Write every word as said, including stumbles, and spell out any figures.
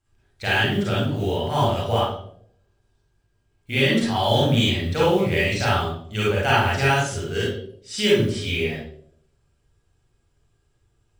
辗转果报的话。元朝缅州原上有个大家子，姓铁。